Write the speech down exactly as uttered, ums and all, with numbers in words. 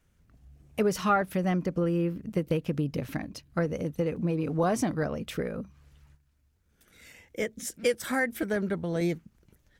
it was hard for them to believe that they could be different, or that, that it, maybe it wasn't really true. It's it's hard for them to believe